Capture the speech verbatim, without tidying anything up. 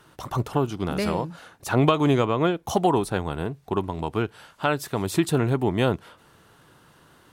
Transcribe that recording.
팡팡 털어주고 나서 네. 장바구니 가방을 커버로 사용하는 그런 방법을 하나씩 한번 실천을 해보면